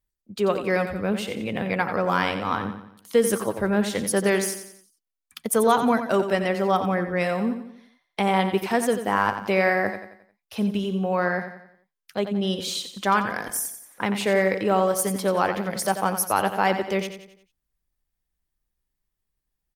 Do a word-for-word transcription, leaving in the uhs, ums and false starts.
do your own promotion. You know, you're not relying on physical promotion. So there's, it's a lot more open. There's a lot more room. And because of that, there can be more like niche genres. I'm sure y'all listen to a lot of different stuff on Spotify, but there's